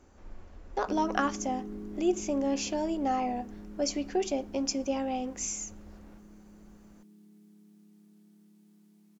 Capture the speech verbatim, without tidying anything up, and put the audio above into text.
Not long after, lead singer Shirley Nair was recruited into their ranks.